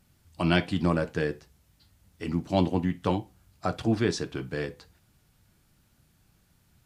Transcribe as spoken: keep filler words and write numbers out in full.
en inclinant la tête, et nous prendrons du temps à trouver cette bête.